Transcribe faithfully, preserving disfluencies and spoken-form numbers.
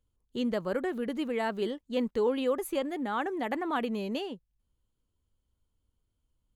இந்த வருட விடுதி விழாவில் என் தோழியோடு சேர்ந்து நானும் நடனமாடினேனே...